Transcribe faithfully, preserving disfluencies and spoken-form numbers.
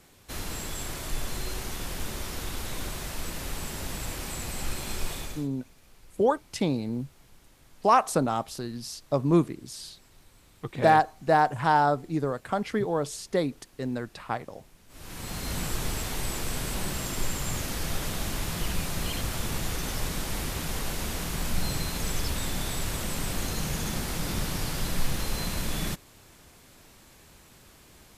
fourteen plot synopses of movies okay. that that have either a country or a state in their title.